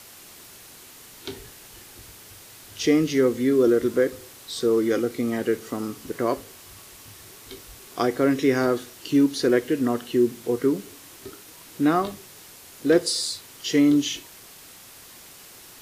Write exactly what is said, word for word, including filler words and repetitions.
change your view a little bit so you're looking at it from the top. I currently have cube selected, not cube O two. Now let's change